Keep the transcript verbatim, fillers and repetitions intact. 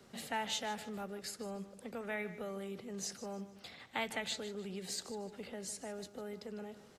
Fast shaft from public school. I got very bullied in school. I had to actually leave school because I was bullied in the night.